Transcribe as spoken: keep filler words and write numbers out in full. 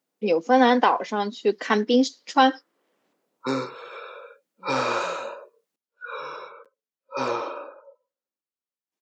纽芬兰岛上去看冰川。